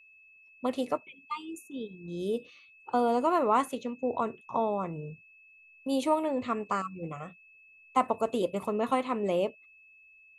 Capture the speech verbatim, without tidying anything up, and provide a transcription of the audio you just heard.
บางทีก็เป็นไล่สีเออแล้วก็แบบว่าสีชมพูอ่อนๆมีช่วงหนึ่งทำตามอยู่นะแต่ปกติเป็นคนไม่ค่อยทำเล็บ